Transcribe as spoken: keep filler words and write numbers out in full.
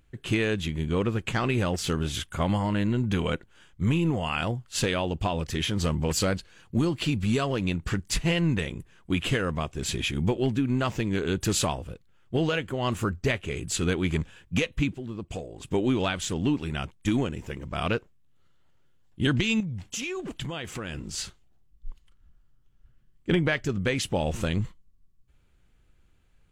kids. You can go to the county health service. Just come on in and do it. Meanwhile, say all the politicians on both sides, we'll keep yelling and pretending we care about this issue, but we'll do nothing to, to solve it. We'll let it go on for decades so that we can get people to the polls, but we will absolutely not do anything about it. You're being duped, my friends. Getting back to the baseball thing.